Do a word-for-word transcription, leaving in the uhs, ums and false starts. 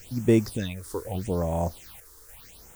the big thing for overall